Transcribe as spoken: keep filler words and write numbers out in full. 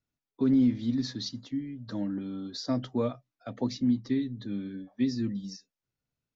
Ognéville se situe dans le Saintois, à proximité de Vézelise.